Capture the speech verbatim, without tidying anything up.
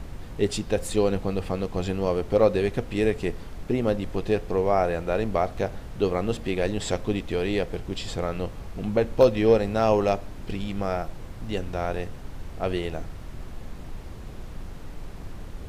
eccitazione quando fanno cose nuove, però deve capire che prima di poter provare ad andare in barca dovranno spiegargli un sacco di teoria, per cui ci saranno un bel po' di ore in aula prima di andare a vela.